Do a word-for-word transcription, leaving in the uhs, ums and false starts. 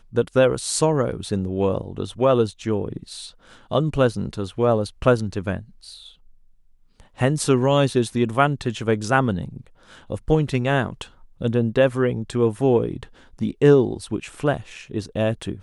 that there are sorrows in the world as well as joys, unpleasant as well as pleasant events. Hence arises the advantage of examining, of pointing out, and endeavouring to avoid the ills which flesh is heir to.